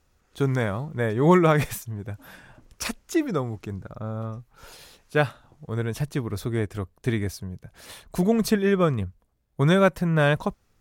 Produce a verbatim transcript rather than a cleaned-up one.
좋네요. 네, 요걸로 하겠습니다. 찻집이 너무 웃긴다. 어. 자, 오늘은 찻집으로 소개해 드리겠습니다. 구공칠일 번님, 오늘 같은 날 커피